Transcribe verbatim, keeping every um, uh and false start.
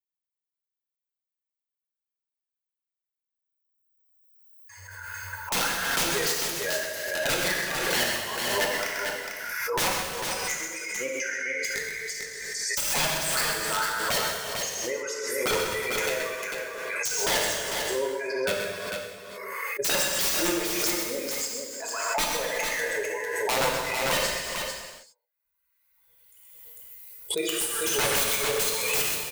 Please, please, please.